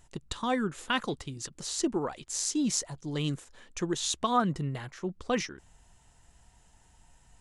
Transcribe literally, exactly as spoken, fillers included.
the tired faculties of the Sybarite cease at length to respond to natural pleasure.